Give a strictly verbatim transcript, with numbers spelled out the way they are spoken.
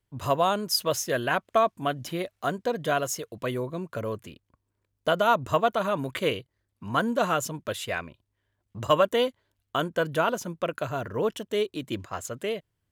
भवान् स्वस्य ल्याप्टाप् मध्ये अन्तर्जालस्य उपयोगं करोति, तदा भवतः मुखे मन्दहासं पश्यामि, भवते अन्तर्जालसम्पर्कः रोचते इति भासते।